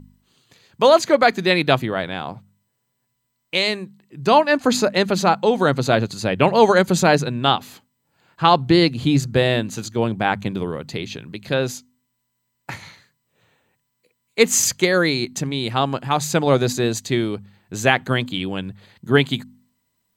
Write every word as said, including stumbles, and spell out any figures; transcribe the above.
But let's go back to Danny Duffy right now. And don't emphasize, emphasize, overemphasize, I should say, don't overemphasize enough how big he's been since going back into the rotation, because it's scary to me how how similar this is to Zach Greinke when Greinke